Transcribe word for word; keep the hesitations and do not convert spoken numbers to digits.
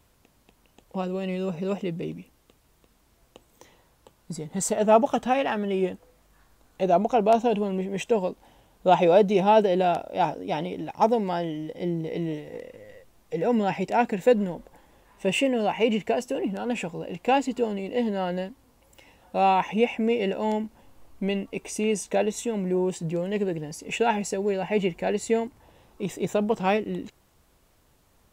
وهذا وين يروح؟ يروح للبيبي. زين هسه اذا بقت هاي العمليه، اذا بقى الباراثايرويد هو المشتغل راح يؤدي هذا الى يعني العظم مال الام راح يتاكل فد نوب. فشنو راح يجي الكالستوني هنا شغله؟ الكالستوني هنا راح يحمي الام من اكسيس كالسيوم لوس ديورنج بريجنسي. ايش راح يسوي؟ راح يجي الكالسيوم يثبط هاي